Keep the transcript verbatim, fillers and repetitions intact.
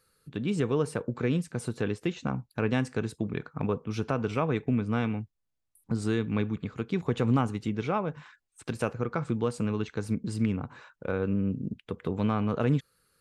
Тоді з'явилася Українська Соціалістична Радянська Республіка, або вже та держава, яку ми знаємо з майбутніх років, хоча в назві тієї держави в тридцятих роках відбулася невеличка зміна. Тобто вона раніше